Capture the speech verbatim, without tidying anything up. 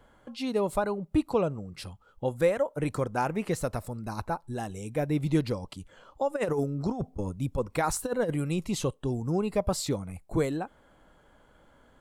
Oggi devo fare un piccolo annuncio, ovvero ricordarvi che è stata fondata la Lega dei Videogiochi, ovvero un gruppo di podcaster riuniti sotto un'unica passione, quella